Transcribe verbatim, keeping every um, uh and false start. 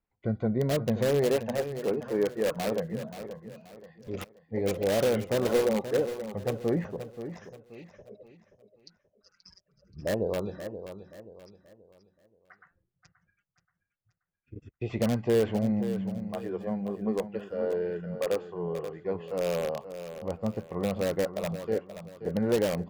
Te entendí mal, pensé que querías tener cinco hijos y yo decía, madre mía, madre mía. Y que se va a reventar los dos de mujer con tanto hijo. Vale, vale, vale, vale, vale, vale. Físicamente es, un, es una situación muy, muy compleja el embarazo y causa bastantes problemas a la, a la mujer. Depende de cada mujer.